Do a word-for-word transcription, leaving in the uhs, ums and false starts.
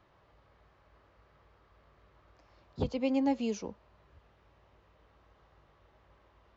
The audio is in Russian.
я тебя ненавижу